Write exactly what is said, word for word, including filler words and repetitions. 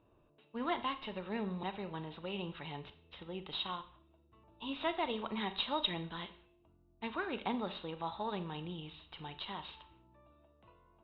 We went back to the room when everyone is waiting for him to leave the shop. He said that he wouldn't have children, but I worried endlessly while holding my knees to my chest.